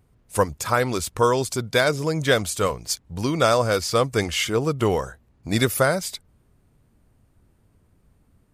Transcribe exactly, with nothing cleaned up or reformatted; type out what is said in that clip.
From timeless pearls to dazzling gemstones, Blue Nile has something she'll adore. Need it fast?